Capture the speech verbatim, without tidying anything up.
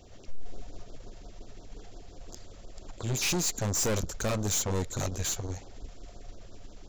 включить концерт кадышевой кадышевой